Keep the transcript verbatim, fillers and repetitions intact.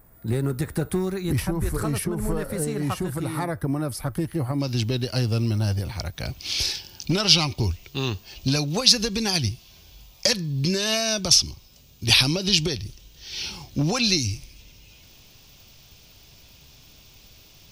لأنه الدكتاتور يتحب يتخلص من منافسيه الحقيقيين. يشوف الحركة منافس حقيقي، وحماد الجبالي أيضا من هذه الحركة. نرجع نقول م. لو وجد بن علي أدنى بصمة لحماد الجبالي واللي